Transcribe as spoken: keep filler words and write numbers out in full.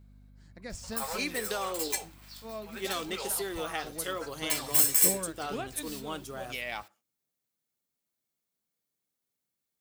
I guess since even though well, you know Nick Caserio had a terrible hand going into the two thousand twenty-one draft. Yeah.